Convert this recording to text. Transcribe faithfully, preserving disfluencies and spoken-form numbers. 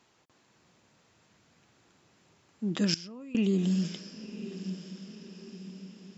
джой лилий